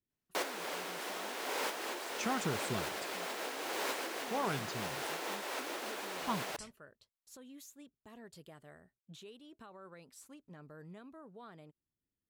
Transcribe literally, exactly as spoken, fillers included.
Charter flight. Quarantine. Hot. Comfort, so you sleep better together. J D Power ranks Sleep Number number one in